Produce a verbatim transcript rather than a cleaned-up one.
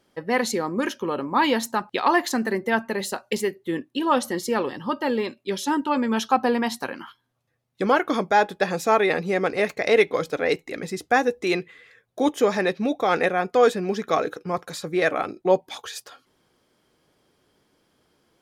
versioon Myrskyluodon Maijasta ja Aleksanterin teatterissa esitettyyn Iloisten sielujen hotelliin, jossa hän toimi myös kapellimestarina. Ja Markohan päätyi tähän sarjaan hieman ehkä erikoista reittiä. Me siis päätettiin kutsua hänet mukaan erään toisen musikaalimatkassa vieraan loppauksesta.